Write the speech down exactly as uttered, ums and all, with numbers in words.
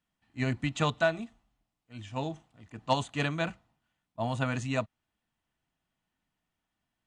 Y hoy picha Ohtani, el show, el que todos quieren ver. Vamos a ver si ya